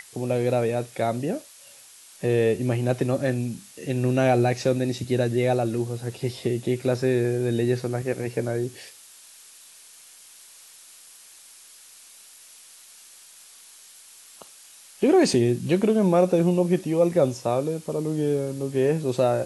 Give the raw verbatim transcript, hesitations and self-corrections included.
como la gravedad cambia. Eh, imagínate, ¿no? En, en una galaxia donde ni siquiera llega la luz, o sea, ¿qué, qué, qué clase de, de leyes son las que rigen ahí? Yo creo que sí, yo creo que Marte es un objetivo alcanzable para lo que, lo que es, o sea,